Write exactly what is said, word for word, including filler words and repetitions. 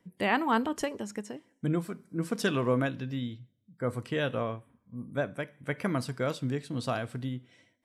Der er nogle andre ting, der skal til. Men nu, for, nu fortæller du om alt det, de gør forkert, og hvad, hvad, hvad kan man så gøre som virksomhedsejer? Fordi